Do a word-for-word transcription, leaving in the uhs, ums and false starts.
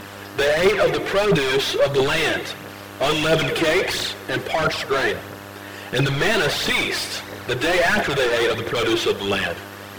They ate of the produce of the land, unleavened cakes and parched grain. And the manna ceased the day after they ate of the produce of the land.